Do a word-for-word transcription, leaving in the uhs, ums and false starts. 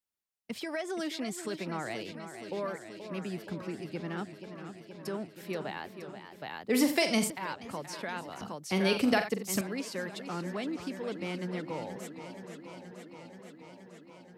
If your resolution is slipping already, or maybe you've completely given up, don't feel bad. There's a fitness app called Strava, and they conducted some research on when people abandon their goals.